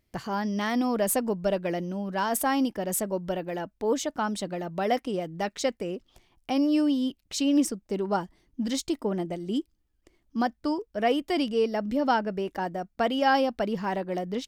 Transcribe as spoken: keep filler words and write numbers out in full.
ತಹ nano ರಸಗೊಬ್ಬರಗಳನ್ನು ರಾಸಾಯನಿಕ ರಸಗೊಬ್ಬರಗಳ ಪೋಷಕಾಂಶಗಳ ಬಳಕೆಯ ದಕ್ಷತೆ ಎನ್ಯುಇ ಕ್ಷೀಣಿಸುತ್ತಿರುವ ದೃಷ್ಟಿಕೋನದಲ್ಲಿ ಮತ್ತು ರೈತರಿಗೆ ಲಭ್ಯವಾಗಬೇಕಾದ ಪರ್ಯಾಯ ಪರಿಹಾರಗಳ ದೃಷ್ಟಿಕೋನದಲ್ಲಿ